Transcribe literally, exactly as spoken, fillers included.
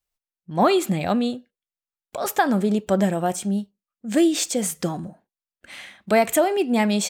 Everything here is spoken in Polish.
moi znajomi postanowili podarować mi wyjście z domu. Bo jak całymi dniami